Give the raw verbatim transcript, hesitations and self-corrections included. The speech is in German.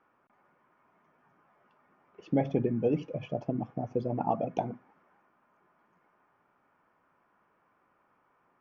Ich möchte dem Berichterstatter nochmals für seine Arbeit danken.